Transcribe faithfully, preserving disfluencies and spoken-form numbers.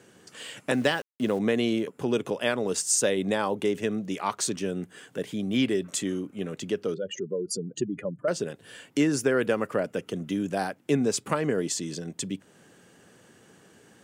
And that, you know, many political analysts say now gave him the oxygen that he needed to, you know, to get those extra votes and to become president. Is there a Democrat that can do that in this primary season to be